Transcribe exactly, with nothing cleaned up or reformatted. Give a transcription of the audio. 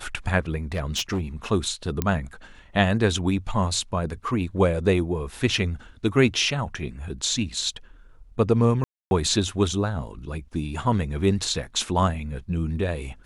paddling downstream close to the bank, and as we passed by the creek where they were fishing, the great shouting had ceased, but the murmur of voices was loud, like the humming of insects flying at noonday.